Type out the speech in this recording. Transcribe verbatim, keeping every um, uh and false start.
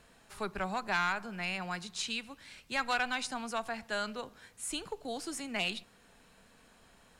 foi prorrogado, né, é um aditivo, e agora nós estamos ofertando cinco cursos inéditos